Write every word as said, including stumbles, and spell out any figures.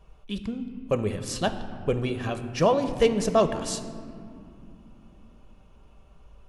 Eaten when we have slept, when we have jolly things about us.